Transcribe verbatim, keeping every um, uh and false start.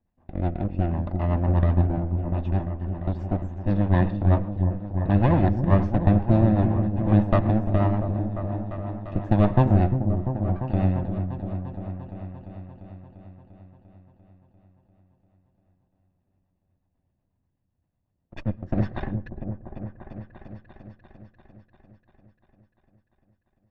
Enfim, uma namorada muito divertida, você se diverte, né? Mas é isso, você tem que começar a pensar o que você vai fazer, porque...